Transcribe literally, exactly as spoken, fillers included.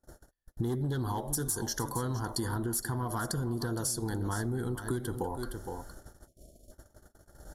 Neben dem Hauptsitz in Stockholm hat die Handelskammer weitere Niederlassungen in Malmö und Göteborg.